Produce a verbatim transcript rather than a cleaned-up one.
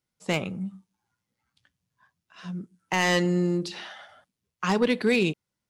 thing. Um, and I would agree.